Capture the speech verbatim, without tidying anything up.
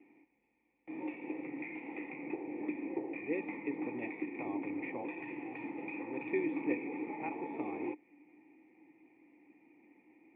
This is the next carving shot, and the two slits at the side